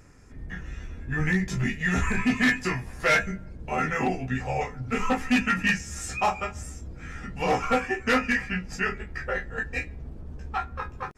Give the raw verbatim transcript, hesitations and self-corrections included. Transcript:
You need to be, you need to vent. I know it will be hard enough for you to be sus, but I know you can do it, Gregory.